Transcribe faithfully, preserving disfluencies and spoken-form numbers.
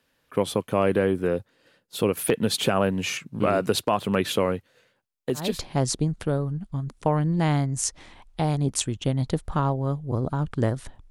across Hokkaido, the sort of fitness challenge, mm. uh, the Spartan race, sorry. It's just... It has been thrown on foreign lands, and its regenerative power will outlive